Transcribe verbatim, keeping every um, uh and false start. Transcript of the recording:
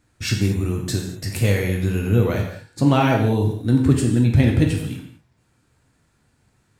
You should be able to to, to carry it, right? So I'm like, all right, well, let me put you, let me paint a picture for you.